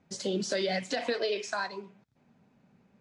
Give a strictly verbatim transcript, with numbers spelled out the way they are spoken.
team. So, yeah, it's definitely exciting.